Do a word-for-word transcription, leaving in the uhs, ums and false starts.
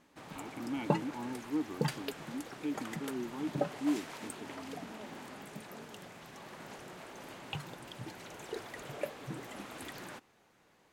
I can imagine Arnold River, for instance, taking a very righteous view of Pennsylvania.